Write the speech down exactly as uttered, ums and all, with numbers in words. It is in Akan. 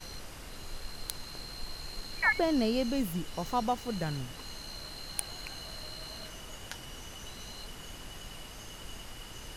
Ben na ye bezi ofabafo da no.